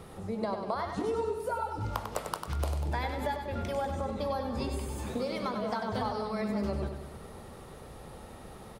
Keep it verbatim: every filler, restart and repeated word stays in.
Binamachiusam! Time sa fifty-one forty-one G's. Dili magkita followers na gabi.